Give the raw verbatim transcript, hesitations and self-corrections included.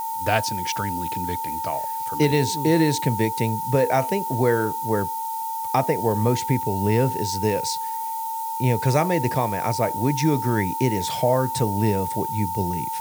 that's an extremely convicting thought for me. It is, it is convicting, but I think where, where, I think where most people live is this, you know, because I made the comment, I was like, would you agree it is hard to live what you believe?